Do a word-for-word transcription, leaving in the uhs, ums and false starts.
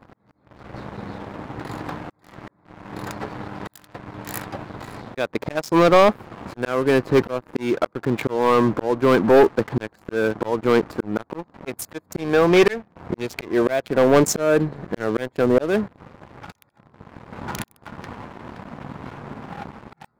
Got the castle nut off. Now we're going to take off the upper control arm ball joint bolt that connects the ball joint to the knuckle. It's fifteen millimeter. You just get your ratchet on one side and a wrench on the other.